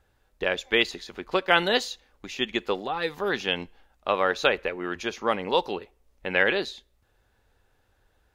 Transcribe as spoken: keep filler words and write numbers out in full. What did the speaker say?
dash basics. If we click on this, we should get the live version of our site that we were just running locally. And there it is.